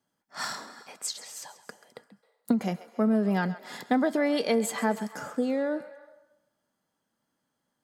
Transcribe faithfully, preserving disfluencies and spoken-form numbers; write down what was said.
It's just so good. Okay, we're moving on. Number three is have clear